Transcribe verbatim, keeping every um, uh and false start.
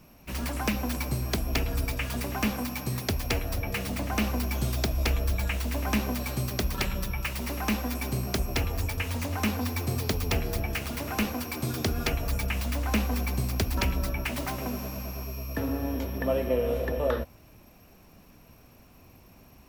Vale, que